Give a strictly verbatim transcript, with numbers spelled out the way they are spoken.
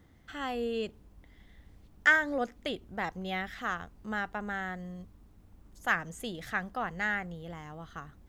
ไทยอ้างรถติดแบบนี้ค่ะมาประมาณ สามสี่ ครั้งก่อนหน้านี้แล้วอะค่ะ